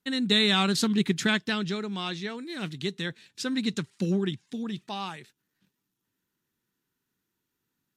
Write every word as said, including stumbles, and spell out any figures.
in and day out, if somebody could track down Joe DiMaggio, and you don't have to get there, if somebody get to forty, forty-five,